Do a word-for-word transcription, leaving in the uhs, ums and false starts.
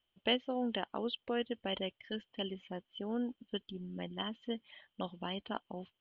Verbesserung der Ausbeute bei der Kristallisation wird die Melasse noch weiter aufpoliert.